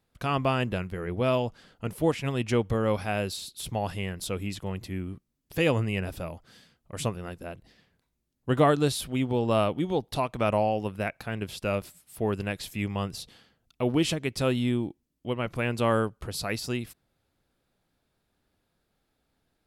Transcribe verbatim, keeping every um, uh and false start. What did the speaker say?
combine, done very well. Unfortunately, Joe Burrow has small hands, so he's going to fail in the N F L or something like that. Regardless, we will uh, we will talk about all of that kind of stuff for the next few months. I wish I could tell you what my plans are precisely.